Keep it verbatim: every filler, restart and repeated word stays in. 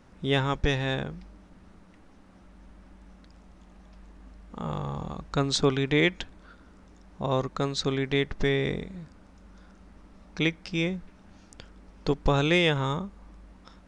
यहाँ पे है कंसोलिडेट, और कंसोलिडेट पे क्लिक किए तो पहले यहाँ